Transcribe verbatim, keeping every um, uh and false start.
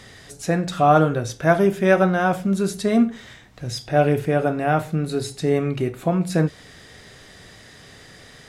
Das zentrale und das periphere Nervensystem. Das periphere Nervensystem geht vom Zentrum